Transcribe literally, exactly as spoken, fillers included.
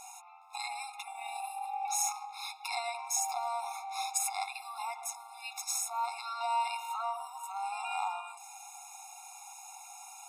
Said you had to leave to start your life over.